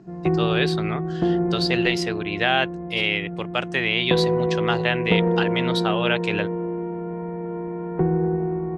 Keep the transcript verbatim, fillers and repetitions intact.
y todo eso, ¿no? Entonces la inseguridad eh, por parte de ellos es mucho más grande, al menos ahora, que la